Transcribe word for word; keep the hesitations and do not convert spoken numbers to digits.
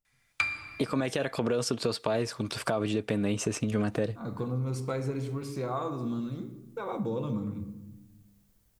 E como é que era a cobrança dos teus pais quando tu ficava de dependência, assim, de matéria? Ah, quando meus pais eram divorciados, mano, nem dava bola, mano.